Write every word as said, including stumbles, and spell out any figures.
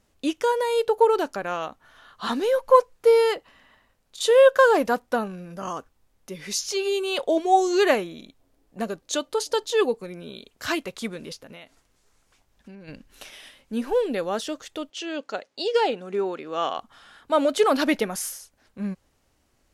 行かないところだから、アメ横って中華街だったんだって不思議に思うぐらい、なんかちょっとした中国に帰った気分でしたね。うん。日本で和食と中華以外の料理は、まあもちろん食べてます。うん。